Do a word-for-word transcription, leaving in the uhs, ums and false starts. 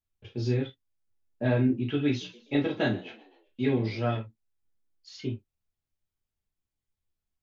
fazer, um, e tudo isso. Entretanto, eu já, sim,